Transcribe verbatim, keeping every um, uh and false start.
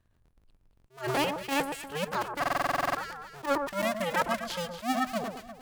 મને એ વિસ્કી આપો. ડોક્ટરે તેના પર છીંક્યું હતું.